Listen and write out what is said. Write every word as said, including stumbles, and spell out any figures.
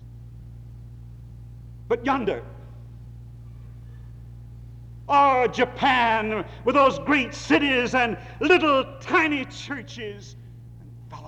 But yonder, or Japan with those great cities and little tiny churches,